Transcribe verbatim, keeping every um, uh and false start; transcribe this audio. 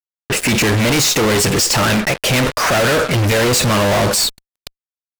featured many stories of his time at Camp Crowder and various monologues.